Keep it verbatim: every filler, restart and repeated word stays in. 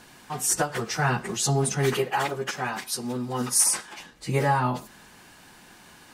stuck or trapped, or someone's trying to get out of a trap, someone wants to get out.